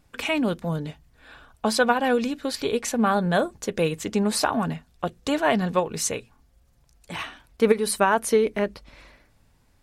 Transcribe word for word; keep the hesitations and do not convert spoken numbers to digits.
vulkanudbrudene. Og så var der jo lige pludselig ikke så meget mad tilbage til dinosaurerne, og det var en alvorlig sag. Ja, det vil jo svare til, at